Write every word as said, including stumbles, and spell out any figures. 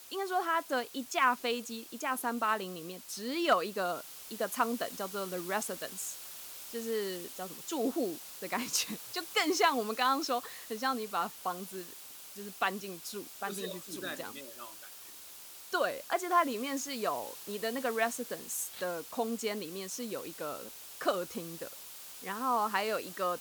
应该说它的一架飞机，一架三八零里面只有一个一个舱等叫做 The Residence， 就是叫什么住户的感觉，就更像我们刚刚说，很像你把房子就是搬进住，搬进去住这样。对，而且它里面是有你的那个 residence 的空间里面是有一个客厅的，然后还有一个